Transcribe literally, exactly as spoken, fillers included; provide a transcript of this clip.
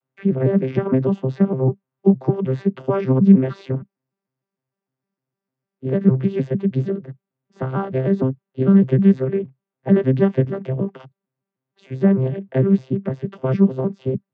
Puis Brian avait germé dans son cerveau au cours de ces trois jours d'immersion. Il avait oublié cet épisode. Sarah avait raison, il en était désolé. Elle avait bien fait de l'interrompre. Suzanne y avait, elle aussi, passé trois jours entiers